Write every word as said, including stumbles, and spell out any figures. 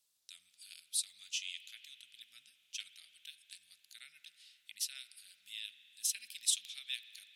සමාජීය කටයුතු පිළිබඳ ජනතාවට දැනුවත් කරන්නට. ඒ නිසා මේ සැලකිලි ස්වභාවයක්